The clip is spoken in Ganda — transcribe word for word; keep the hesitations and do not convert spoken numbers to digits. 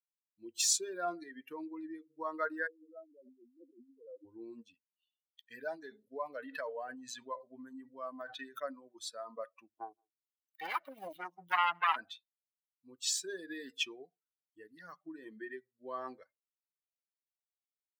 mu kiseera ng'ebitongole by'eggwanga lya Uganda byonna tebikola bulungi era ng'eggwanga litawaanyizibwa obumenyi bw'amateeka n'obusambattuko. Era tuyinza okugamba nti mu kiseera ekyo yali akulembera eggwanga